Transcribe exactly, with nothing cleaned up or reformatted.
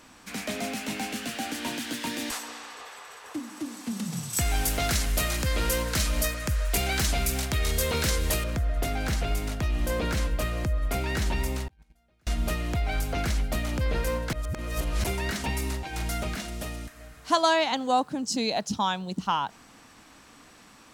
Hello and welcome to A Time with Heart.